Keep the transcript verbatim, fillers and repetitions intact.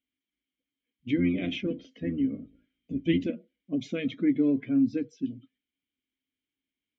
During Ashot's tenure, the Vita of Saint Grigol Khandzadze